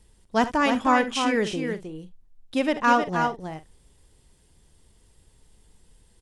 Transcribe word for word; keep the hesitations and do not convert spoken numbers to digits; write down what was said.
Let thine Let heart, heart cheer, thee. thee. Give it Give outlet. It outlet.